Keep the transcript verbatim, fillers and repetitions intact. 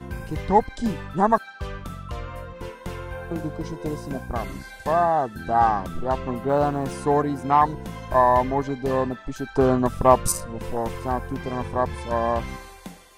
Топки, няма... До къщата да си направим. Това, да, приятно гледане, сори, знам. А, може да напишете на Fraps в официалната Twitter на Fraps. А,